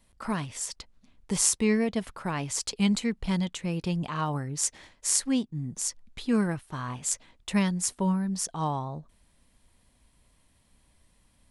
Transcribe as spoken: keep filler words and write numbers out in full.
Christ, the Spirit of Christ interpenetrating ours, sweetens, purifies, transforms all.